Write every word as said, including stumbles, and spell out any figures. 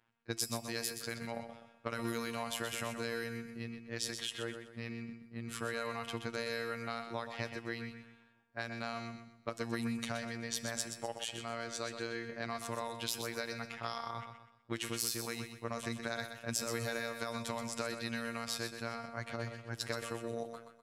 It's not the Essex anymore, but a really nice restaurant there in, in Essex Street in, in Freo, and I took her there and uh, like had the ring, and um, but the ring came in this massive box, you know, as they do, and I thought I'll just leave that in the car, which was silly when I think back. And so we had our Valentine's Day dinner, and I said, uh, okay, let's go for a walk.